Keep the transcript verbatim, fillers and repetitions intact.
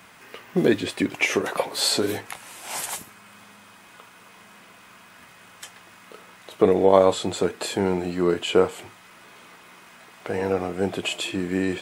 It may just do the trick. Let's see. It's been a while since I tuned the U H F band on a vintage T V.